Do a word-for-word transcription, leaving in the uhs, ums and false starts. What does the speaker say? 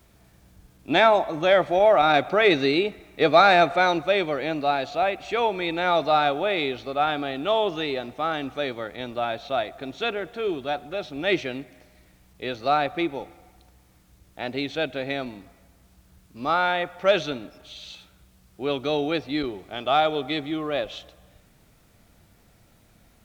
Now, therefore, I pray thee, if I have found favor in thy sight, show me now thy ways, that I may know thee and find favor in thy sight. Consider, too, that this nation is thy people. And he said to him, My presence will go with you, and I will give you rest.